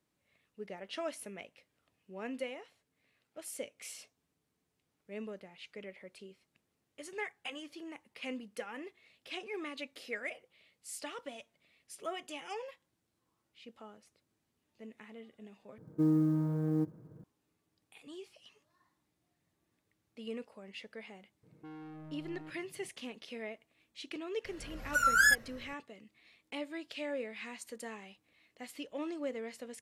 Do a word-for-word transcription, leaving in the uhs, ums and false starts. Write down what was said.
We got a choice to make. One death or six. Rainbow Dash gritted her teeth. Isn't there anything that can be done? Can't your magic cure it? Stop it. Slow it down? She paused, then added in a hoarse, anything? The unicorn shook her head. Even the princess can't cure it. She can only contain outbreaks that do happen. Every carrier has to die. That's the only way the rest of us